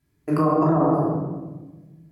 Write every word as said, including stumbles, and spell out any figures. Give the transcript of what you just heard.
tego roku.